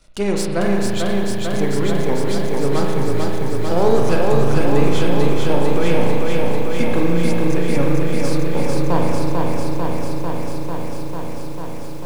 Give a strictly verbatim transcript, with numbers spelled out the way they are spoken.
Chaos vanished, the green force, the life of the life of the life, all of the all of the nation, nation, of brain, people, people, people, people, people,